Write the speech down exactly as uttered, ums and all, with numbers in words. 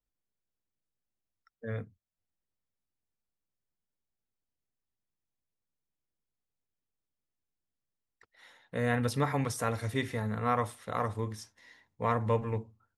آه، يعني بسمعهم بس على خفيف، يعني انا اعرف اعرف ويجز واعرف بابلو